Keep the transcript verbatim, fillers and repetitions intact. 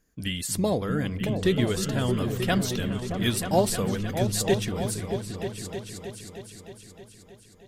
The smaller and contiguous town of Kempston is also in the constituency.